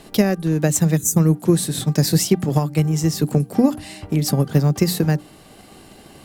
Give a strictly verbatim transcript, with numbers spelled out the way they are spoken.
syndicats de bassins versants locaux se sont associés pour organiser ce concours. Ils sont représentés ce matin